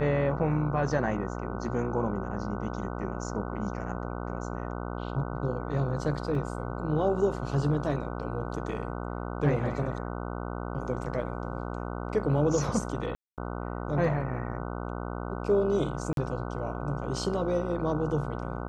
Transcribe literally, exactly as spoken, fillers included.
えー、本場じゃないですけど、自分好みの味にできるっていうのはすごくいいかなと思ってますね。いや、めちゃくちゃいいですね。僕も麻婆豆腐始めたいなって思ってて、でもなかなかハードル高いなと思って。結構麻婆豆腐好きで、なんか東京に住んでた時は、なんか石鍋麻婆豆腐みたいな